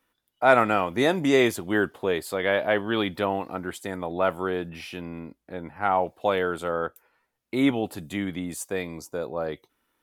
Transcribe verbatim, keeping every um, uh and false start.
I don't know. The N B A is a weird place. Like I, I really don't understand the leverage and and how players are able to do these things that like